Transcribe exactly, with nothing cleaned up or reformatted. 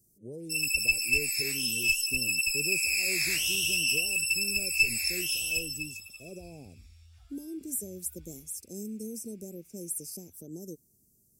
Worrying about irritating your skin. For this allergy season, grab Kleenex and face allergies head on. Mom deserves the best, and there's no better place to shop for mother.